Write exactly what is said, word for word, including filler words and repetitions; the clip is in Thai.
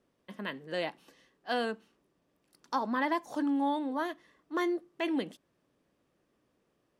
ขนาดนั้นเลยอ่ะเออออกมาแล้วคนงงว่ามันเป็นเหมือน